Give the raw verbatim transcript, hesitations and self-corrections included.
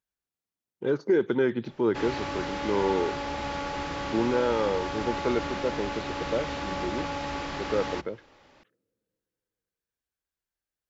Es que depende de qué tipo de queso. Por ejemplo, una, un cóctel de fruta con queso cottage y yogur, no te va a contar.